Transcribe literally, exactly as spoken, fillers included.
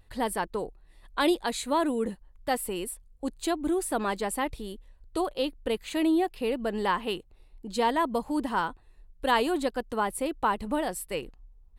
ओळखला जातो आणि अश्वारूढ तसेच उच्चभ्रू समाजासाठी तो एक प्रेक्षणीय खेळ बनला आहे, ज्याला बहुधा प्रायोजकत्वाचे पाठबळ असते.